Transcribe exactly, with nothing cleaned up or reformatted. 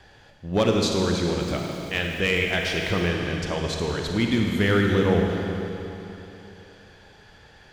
What are the stories you want to tell? And they actually come in and tell the stories. We do very little